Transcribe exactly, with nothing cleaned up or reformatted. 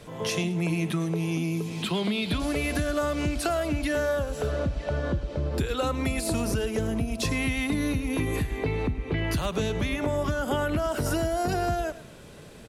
چی میدونی؟ تو میدونی دلم تنگه، دلم میسوزه یعنی چی؟ تب بی موقع هر لحظه